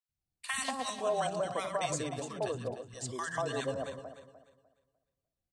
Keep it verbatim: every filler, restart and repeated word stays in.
Cash flow on rental properties in Portland is harder than ever.